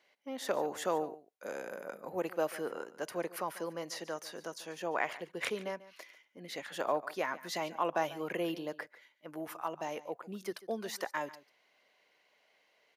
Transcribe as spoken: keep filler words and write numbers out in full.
Hè, zo zo eh, hoor ik wel veel, dat hoor ik van veel mensen dat ze, dat ze zo eigenlijk beginnen. En dan zeggen ze ook, ja, we zijn allebei heel redelijk en we hoeven allebei ook niet het onderste uit